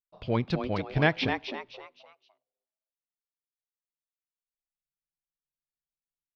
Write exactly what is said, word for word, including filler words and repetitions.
point-to-point connection.